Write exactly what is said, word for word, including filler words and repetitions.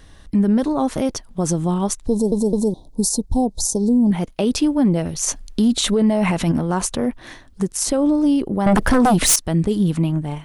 In the middle of it was a vast pavilion whose superb saloon had eighty windows, each window having a lustre lit solely when the Caliph spent the evening there.